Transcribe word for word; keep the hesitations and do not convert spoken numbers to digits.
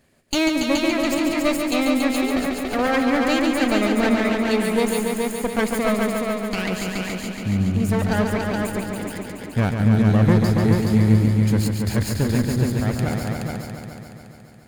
And maybe you're listening to this and you're single, or you're dating someone and wondering, is this, is this the person I should? Mm. These are all great things. Yeah, and we love it if you just text a link to this podcast.